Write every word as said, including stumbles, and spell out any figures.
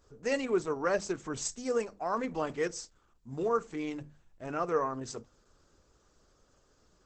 Then he was arrested for stealing army blankets, morphine, and other army supplies.